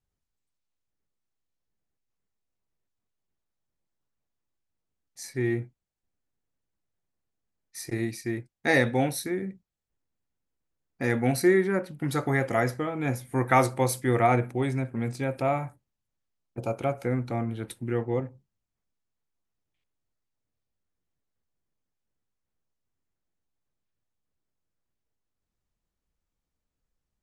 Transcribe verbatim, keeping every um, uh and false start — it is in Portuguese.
Sei, sei, sei. É, é bom se é bom você já tipo, começar a correr atrás para, né, se for caso que possa piorar depois, né, pelo menos você já tá já tá tratando, então, né, já descobriu agora.